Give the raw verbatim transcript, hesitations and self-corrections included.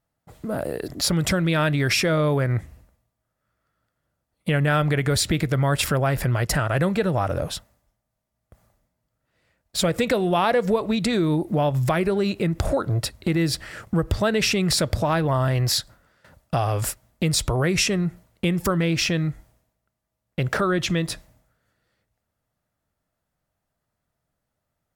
uh, someone turned me on to your show and, you know, now I'm going to go speak at the March for Life in my town. I don't get a lot of those. So I think a lot of what we do, while vitally important, it is replenishing supply lines of inspiration, information, encouragement.